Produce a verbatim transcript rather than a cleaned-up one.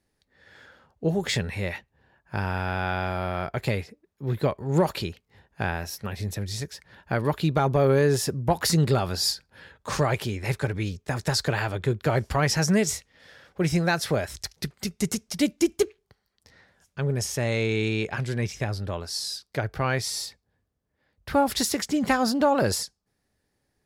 auction here. Uh, okay, we've got Rocky. Uh, it's nineteen seventy-six. Uh, Rocky Balboa's boxing gloves. Crikey, they've got to be. That, that's got to have a good guide price, hasn't it? What do you think that's worth? I'm going to say one hundred eighty thousand dollars. Guide price, twelve to sixteen thousand dollars.